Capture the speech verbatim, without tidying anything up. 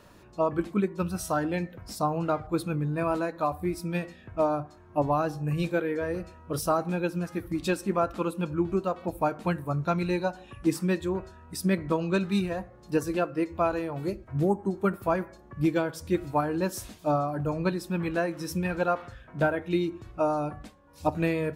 बिल्कुल एकदम से साइलेंट साउंड आपको इसमें मिलने वाला है, काफ़ी इसमें आवाज़ नहीं करेगा ये। और साथ में अगर इसमें इसके फीचर्स की बात करो, इसमें ब्लूटूथ आपको फाइव पॉइंट वन का मिलेगा। इसमें जो इसमें एक डोंगल भी है जैसे कि आप देख पा रहे होंगे, वो टू पॉइंट फाइव गीगाहर्ट्ज़ की एक वायरलेस डोंगल इसमें मिला है, जिसमें अगर आप डायरेक्टली अपने